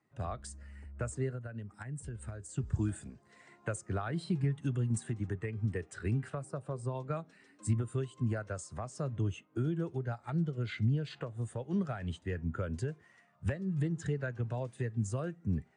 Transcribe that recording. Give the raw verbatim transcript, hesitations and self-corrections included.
Parks. Das wäre dann im Einzelfall zu prüfen. Das Gleiche gilt übrigens für die Bedenken der Trinkwasserversorger. Sie befürchten ja, dass Wasser durch Öle oder andere Schmierstoffe verunreinigt werden könnte. Wenn Windräder gebaut werden sollten,